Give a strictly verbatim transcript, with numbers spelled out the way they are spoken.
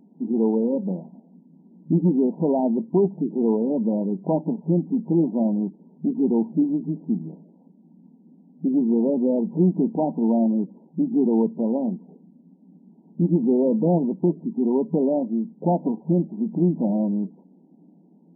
Jeroboam. E viveu seu lar depois que Jeroboam era quatrocentos e três anos e gerou filhos e filhas. E viveu Eber trinta e quatro anos e gerou a Peleg. E viveu Eber depois que gerou a Peleg quatrocentos e trinta anos